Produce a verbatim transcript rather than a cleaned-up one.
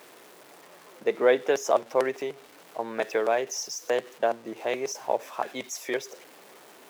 The greatest authority on meteorites states that the haze of its first